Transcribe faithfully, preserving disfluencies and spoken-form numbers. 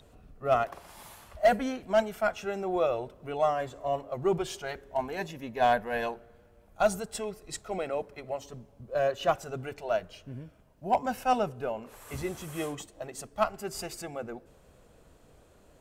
Right. Every manufacturer in the world relies on a rubber strip on the edge of your guide rail. As the tooth is coming up, it wants to uh, shatter the brittle edge. Mm-hmm. What Mafell have done is introduced, and it's a patented system where the